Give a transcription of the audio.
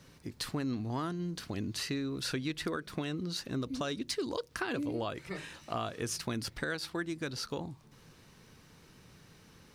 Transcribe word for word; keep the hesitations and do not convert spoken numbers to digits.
Twin one, twin two. So you two are twins in the play. You two look kind of alike uh, as twins. Paris, where do you go to school?